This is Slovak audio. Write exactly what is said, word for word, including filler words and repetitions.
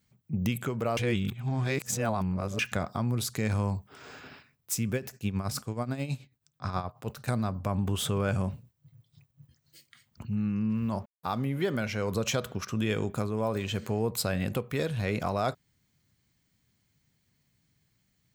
dikobražejho hexelamazška amurského, cibetky maskovanej a potkana bambusového. No a my vieme, že od začiatku štúdie ukazovali, že pôvodca je netopier, hej, ale ak